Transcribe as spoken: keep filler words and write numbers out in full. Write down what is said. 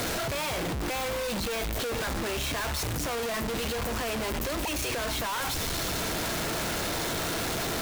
Then, then we get preparatory shops. So yan, bibigyan ko kayo ng two physical shops.